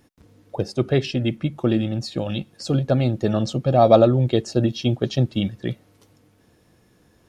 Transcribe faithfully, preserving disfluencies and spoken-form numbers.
Questo pesce di piccole dimensioni solitamente non superava la lunghezza di cinque centimetri.